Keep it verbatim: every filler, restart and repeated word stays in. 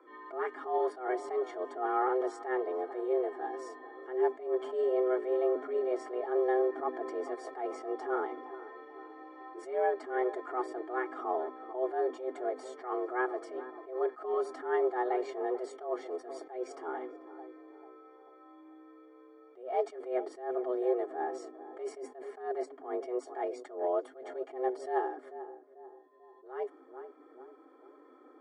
Black holes are essential to our understanding of the universe, and have been key in revealing previously unknown properties of space and time. Zero time to cross a black hole, although due to its strong gravity, it would cause time dilation and distortions of space-time. The edge of the observable universe, this is the furthest point in space towards which we can observe. Light, light, light.